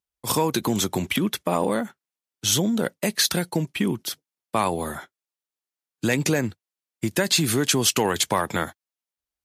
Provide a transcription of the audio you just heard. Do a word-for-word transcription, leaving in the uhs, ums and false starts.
vergroot ik onze compute power zonder extra compute power. Lenklen, Hitachi Virtual Storage Partner.